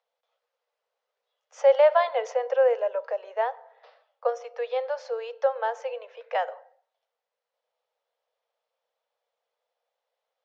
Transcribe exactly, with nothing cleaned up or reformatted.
Se eleva en el centro de la localidad, constituyendo su hito más significado.